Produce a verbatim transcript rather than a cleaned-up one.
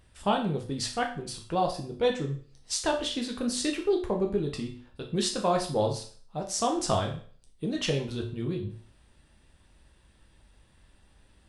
Finding of these fragments of glass in the bedroom establishes a considerable probability that Mister Weiss was, at some time, in the chambers at New Inn.